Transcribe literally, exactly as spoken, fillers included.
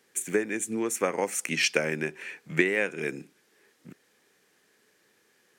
wenn es nur Swarovski-Steine wären.